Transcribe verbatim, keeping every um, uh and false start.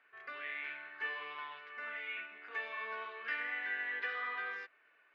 Twinkle, twinkle, little